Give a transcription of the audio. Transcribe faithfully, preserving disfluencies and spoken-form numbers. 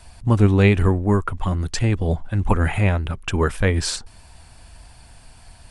Mother laid her work upon the table and put her hand up to her face.